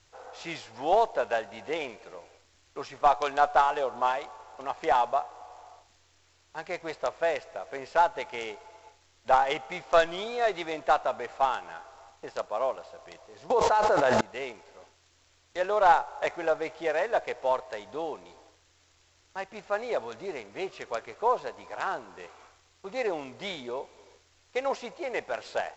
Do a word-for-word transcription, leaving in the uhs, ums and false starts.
si svuota dal di dentro. Lo si fa col Natale ormai, una fiaba. Anche questa festa, pensate che da Epifania è diventata Befana, questa parola sapete, svuotata dal di dentro. E allora è quella vecchierella che porta i doni. Ma Epifania vuol dire invece qualche cosa di grande, vuol dire un Dio che non si tiene per sé,